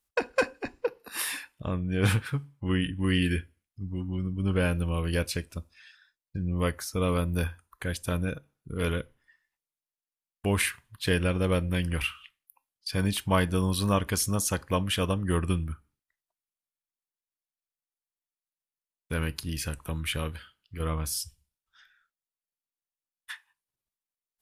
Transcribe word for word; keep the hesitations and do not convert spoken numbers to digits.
Anlıyorum. Bu, bu iyiydi. Bu, bunu, bunu beğendim abi gerçekten. Şimdi bak sıra bende. Birkaç tane böyle boş şeyler de benden gör. Sen hiç maydanozun arkasına saklanmış adam gördün mü? Demek ki iyi saklanmış abi. Göremezsin.